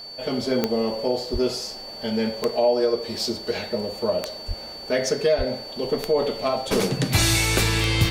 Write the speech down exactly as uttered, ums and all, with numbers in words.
Comes in, we're going to upholster this and then put all the other pieces back on the front. Thanks again. Looking forward to part two.